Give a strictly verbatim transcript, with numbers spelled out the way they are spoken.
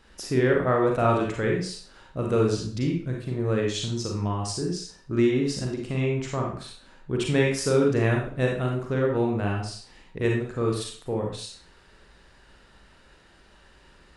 Here are without a trace of those deep accumulations of mosses, leaves, and decaying trunks, which make so damp and unclearable mass in the coast forest.